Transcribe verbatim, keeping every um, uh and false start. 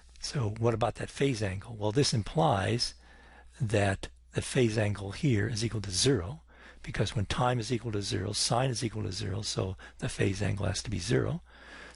So what about that phase angle? Well, this implies that the phase angle here is equal to zero, because when time is equal to zero, sine is equal to zero, so the phase angle has to be zero.